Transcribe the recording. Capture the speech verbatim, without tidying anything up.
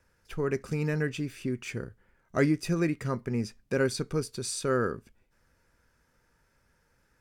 toward a clean energy future are utility companies that are supposed to serve.